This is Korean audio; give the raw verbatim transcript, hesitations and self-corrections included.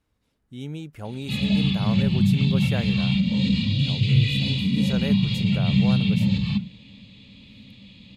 이미 병이 생긴 다음에 고치는 것이 아니라 병이 생기기 전에 고친다고 하는 것입니다.